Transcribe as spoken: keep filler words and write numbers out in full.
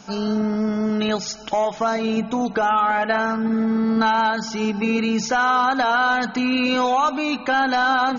إني اصطفيتك على الناس برسالاتي وبكلامي